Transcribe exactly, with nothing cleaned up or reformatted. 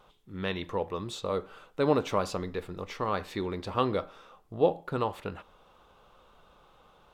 many problems, so they want to try something different. They'll try fueling to hunger. What can often